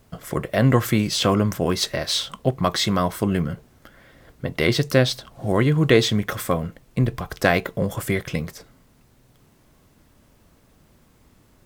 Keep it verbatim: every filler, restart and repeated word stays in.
voor de Endorphy Solum Voice S op maximaal volume. Met deze test hoor je hoe deze microfoon in de praktijk ongeveer klinkt.